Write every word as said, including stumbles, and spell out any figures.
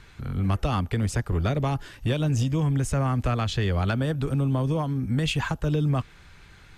المطاعم كانوا يسكروا الأربعة، يلا نزيدوهم للسبعة متاع العشية، وعلى ما يبدو أنه الموضوع ماشي حتى للمق